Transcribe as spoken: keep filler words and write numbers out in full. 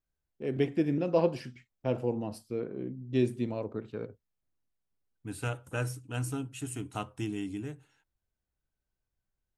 E, beklediğimden daha düşük performanstı e, gezdiğim Avrupa ülkeleri. Mesela ben ben sana bir şey söyleyeyim tatlı ile ilgili.